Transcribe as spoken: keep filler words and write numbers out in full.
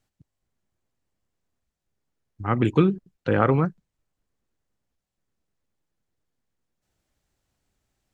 हाँ बिल्कुल, तैयार हूँ मैं।